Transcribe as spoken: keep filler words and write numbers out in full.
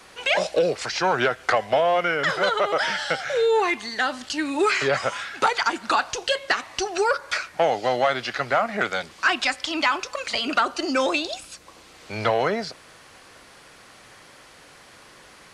Oh, oh, for sure. Yeah, come on in. Oh, I'd love to. Yeah. But I've got to get back to work. Oh, well, why did you come down here then? I just came down to complain about the noise. Noise?